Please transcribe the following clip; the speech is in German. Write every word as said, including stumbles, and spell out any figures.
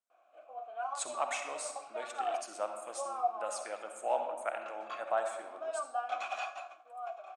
Zum Abschluss möchte ich zusammenfassen, dass wir Reformen und Veränderungen herbeiführen müssen.